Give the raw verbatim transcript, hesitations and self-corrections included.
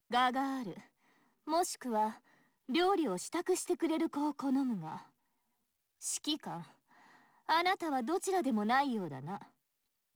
ガガール、もしくは料理を支度してくれる子を好むが、指揮官、あなたはどちらでもないようだな。